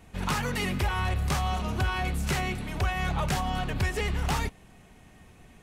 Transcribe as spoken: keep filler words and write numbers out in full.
I don't need a guide, follow lights, take me where I wanna visit.